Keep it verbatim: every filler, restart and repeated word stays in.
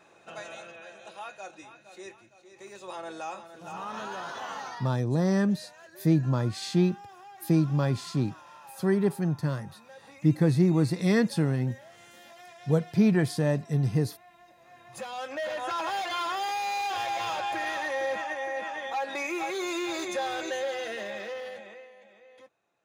My lambs, feed my sheep, feed my sheep. Three different times. Because he was answering what Peter said in his